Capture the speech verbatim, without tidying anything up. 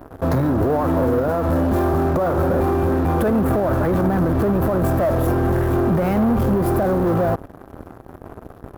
You walk up perfect. twenty-four, I remember twenty-four steps. Then you start with a